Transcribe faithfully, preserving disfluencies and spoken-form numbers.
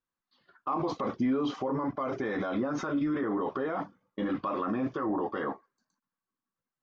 Ambos partidos forman parte de la Alianza Libre Europea en el Parlamento Europeo.